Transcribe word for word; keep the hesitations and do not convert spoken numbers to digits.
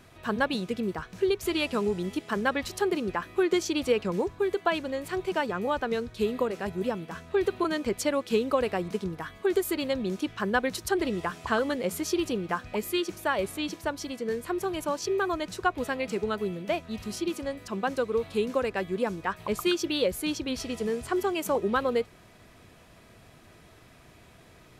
반납이 이득입니다. 플립쓰리의 경우 민팁 반납을 추천드립니다. 폴드 시리즈의 경우 폴드오는 상태가 양호하다면 개인 거래가 유리합니다. 폴드사는 대체로 개인 거래가 이득입니다. 폴드쓰리는 민팁 반납을 추천드립니다. 다음은 S 시리즈입니다. 에스 이십사, 에스 이십삼 시리즈는 삼성에서 십만 원의 추가 보상을 제공하고 있는데 이 두 시리즈는 전반적으로 개인 거래가 유리합니다. 에스 이십이, 에스 이십일 시리즈는 삼성에서 오만 원의